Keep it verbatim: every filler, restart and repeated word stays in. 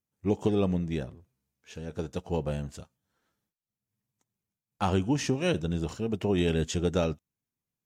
לא כולל המונדיאל, שהיה כזה תקוע באמצע. הריגוש יורד, אני זוכר בתור ילד שגדל,